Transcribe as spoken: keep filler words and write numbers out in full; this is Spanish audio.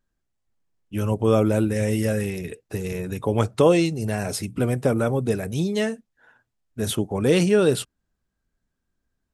Yo no puedo hablarle a ella de, de, de cómo estoy ni nada. Simplemente hablamos de la niña, de su colegio, de